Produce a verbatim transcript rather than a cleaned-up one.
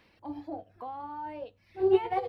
โอ้โหก้อยมันแย่ได้